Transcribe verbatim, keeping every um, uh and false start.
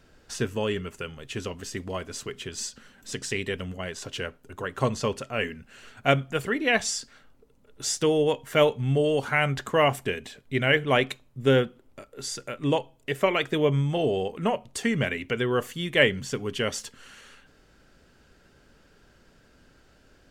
massive volume of them, which is obviously why the Switch has succeeded and why it's such a, a great console to own. Um, the three D S store felt more handcrafted, you know, like the a lot. It felt like there were more, not too many, but there were a few games that were just